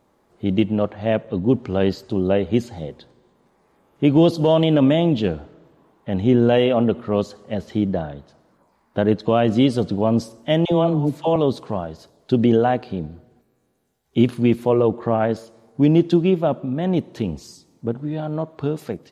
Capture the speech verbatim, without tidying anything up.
He did not have a good place to lay his head. He was born in a manger, and he lay on the cross as he died. That is why Jesus wants anyone who follows Christ to be like him. If we follow Christ, we need to give up many things, but we are not perfect.